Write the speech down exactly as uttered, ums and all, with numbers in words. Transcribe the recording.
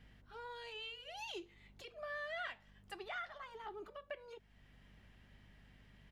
เฮ้ยคิดมากจะไปยากอะไรล่ะมันก็มาเป็น